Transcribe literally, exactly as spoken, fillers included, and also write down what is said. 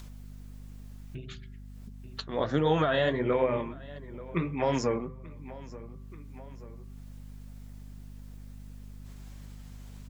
موقفين قمع يعني اللي هو منظر.